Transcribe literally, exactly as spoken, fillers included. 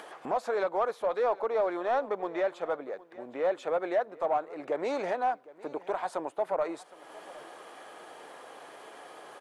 مصر الى جوار السعوديه وكوريا واليونان بمونديال شباب اليد. مونديال شباب اليد طبعا الجميل هنا في الدكتور حسن مصطفى رئيس